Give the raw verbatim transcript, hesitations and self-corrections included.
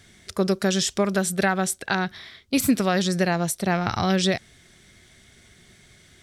ako dokáže šport a zdravá a nechcem to volať, že zdravá strava, ale že